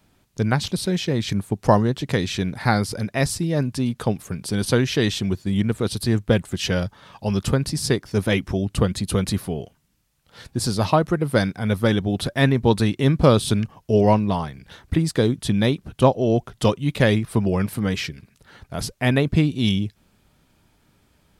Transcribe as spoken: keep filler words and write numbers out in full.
The National Association for Primary Education has an S E N D conference in association with the University of Bedfordshire on the twenty-sixth of April twenty twenty-four. This is a hybrid event and available to anybody in person or online. Please go to nape dot org dot U K for more information. That's N A P E